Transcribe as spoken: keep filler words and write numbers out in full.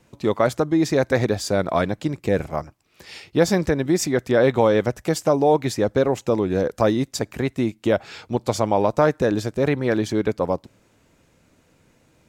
jokaista biisiä tehdessään ainakin kerran. Jäsenten visiot ja ego eivät kestä loogisia perusteluja tai itse kritiikkiä, mutta samalla taiteelliset erimielisyydet ovat